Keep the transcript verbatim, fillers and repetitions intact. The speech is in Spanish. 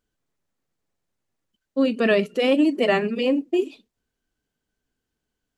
Uy, pero este es literalmente